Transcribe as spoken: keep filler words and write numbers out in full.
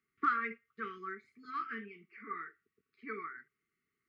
five dollar slaw onion cure. Cure.